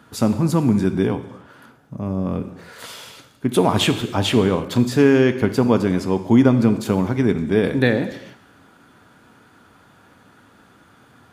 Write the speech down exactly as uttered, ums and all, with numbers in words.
부산 혼선 문제인데요. 어, 좀 아쉬워, 아쉬워요. 정책 결정 과정에서 고위당 정청을 하게 되는데 네.